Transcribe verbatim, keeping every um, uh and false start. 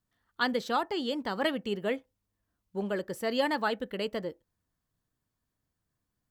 அந்த ஷாட்டை ஏன் தவறவிட்டீர்கள்? உங்களுக்கு சரியான வாய்ப்பு கிடைத்தது.